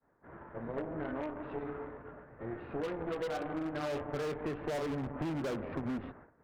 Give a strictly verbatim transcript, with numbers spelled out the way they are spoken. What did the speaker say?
Como una noche, el sueño de la mina ofrece su aventura y su vista.